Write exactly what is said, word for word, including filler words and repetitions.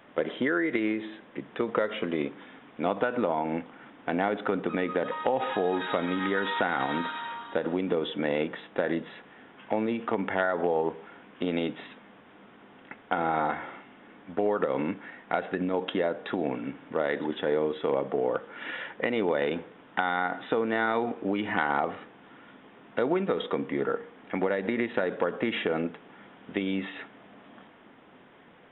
But here it is. It took actually not that long, and now it's going to make that awful familiar sound that Windows makes, that it's only comparable in its uh, boredom as the Nokia tune, right, which I also abhor. Anyway, uh, so now we have a Windows computer. And what I did is I partitioned these